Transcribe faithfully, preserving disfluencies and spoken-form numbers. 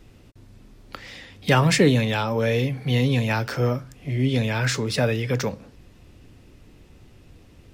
杨氏影芽为绵影芽科鱼影芽属下的一个种。